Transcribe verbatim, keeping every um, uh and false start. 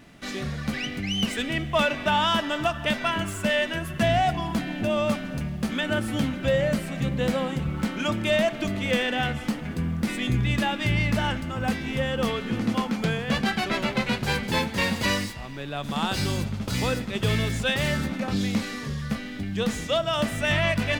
Sin importar no lo que pase en este mundo, me das un beso, yo te doy lo que tú quieras. Sin ti la vida no la quiero ni un momento. Dame la mano porque yo no sé el camino, yo solo sé que